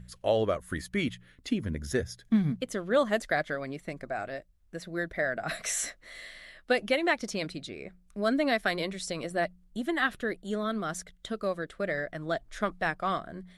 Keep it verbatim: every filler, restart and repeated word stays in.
it's all about free speech to even exist. Mm-hmm. It's a real head-scratcher when you think about it, this weird paradox. But getting back to T M T G, one thing I find interesting is that even after Elon Musk took over Twitter and let Trump back on,